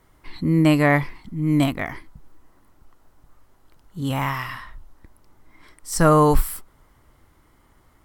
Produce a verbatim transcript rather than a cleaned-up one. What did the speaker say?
nigger, nigger. Yeah. So f-